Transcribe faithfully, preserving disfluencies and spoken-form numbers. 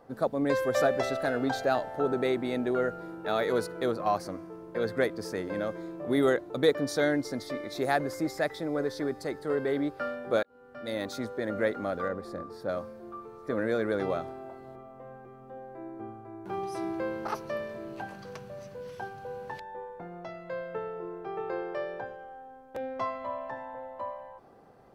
A couple of minutes before Cypress just kind of reached out, pulled the baby into her. Uh, it was it was awesome. It was great to see. You know, we were a bit concerned since she she had the C-section whether she would take to her baby, but man, she's been a great mother ever since. So, doing really really well.